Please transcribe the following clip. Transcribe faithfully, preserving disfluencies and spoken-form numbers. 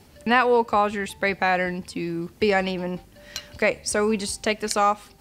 And that will cause your spray pattern to be uneven. Okay, so we just take this off.